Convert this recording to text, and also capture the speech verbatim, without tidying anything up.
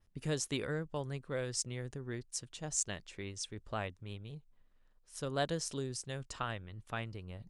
"Because the herb only grows near the roots of chestnut trees," replied Mimi. "So let us lose no time in finding it."